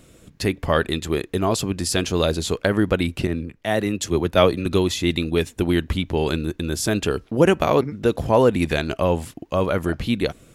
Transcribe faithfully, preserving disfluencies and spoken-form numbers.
take part into it, and also decentralize it so everybody can add into it without negotiating with the weird people in the in the center. What about mm-hmm. the quality then of of Everpedia?